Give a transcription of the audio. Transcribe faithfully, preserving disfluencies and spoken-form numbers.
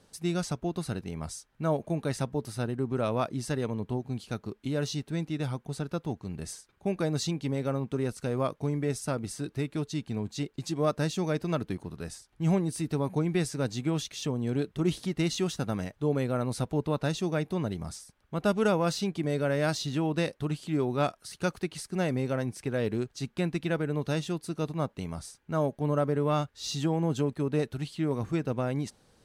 エスディー がサポートされています。なお、今回サポートされるブラーはイーサリアムのトークン規格 イーアールシーにじゅう で発行されたトークンです。今回の新規銘柄の取り扱いはコインベースサービス提供地域のうち一部は対象外となるということです。日本についてはコインベースが事業縮小による取引停止をしたため、同銘柄のサポートは対象外となります。またブラは新規銘柄や市場で取引量が比較的少ない銘柄につけられる実験的ラベルの対象通貨となっています。なお、このラベルは市場の状況で取引量が増えた場合に